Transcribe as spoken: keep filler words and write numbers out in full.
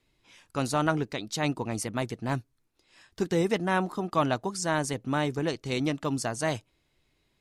còn do năng lực cạnh tranh của ngành dệt may Việt Nam. Thực tế Việt Nam không còn là quốc gia dệt may với lợi thế nhân công giá rẻ.